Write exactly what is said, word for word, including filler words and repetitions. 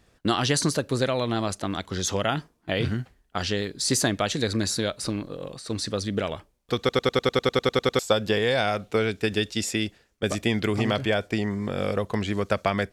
No a že ja som sa tak pozerala na vás tam akože zhora, hej, uh-huh. a že ste sa im páčili, tak sme si, som, som si vás vybrala. Toto to, to, to, to, to, to, to, to sa deje a to, že tie deti si medzi tým druhým a piatým rokom života pamätajú